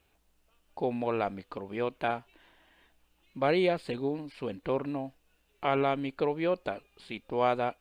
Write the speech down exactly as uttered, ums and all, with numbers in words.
como la microbiota, varía según su entorno a la microbiota situada